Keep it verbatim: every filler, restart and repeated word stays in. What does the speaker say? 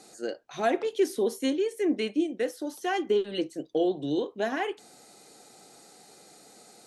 Hâlbuki sosyalizm dediğinde sosyal devletin olduğu ve her